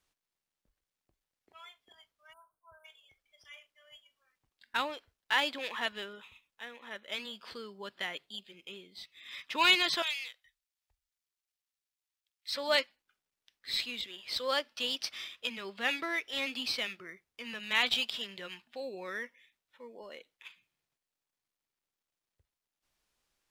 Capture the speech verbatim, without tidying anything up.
I don't, I don't have a, I don't have any clue what that even is. Join us on, select, excuse me, select dates in November and December in the Magic Kingdom for, for what?